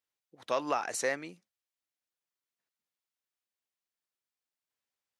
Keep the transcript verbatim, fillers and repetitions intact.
وطلع اسامي.